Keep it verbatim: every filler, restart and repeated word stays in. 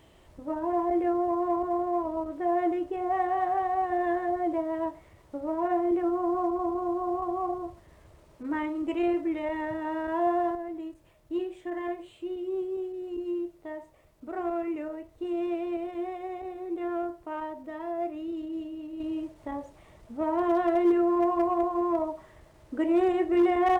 valio dalgelę, valio man grėblelis išrašytas, brolio kėlio padarytas, valio grėblelis.